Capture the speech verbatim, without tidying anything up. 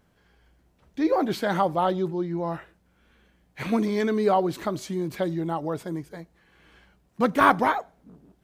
Do you understand how valuable you are? And when the enemy always comes to you and tells you you're not worth anything. But God brought,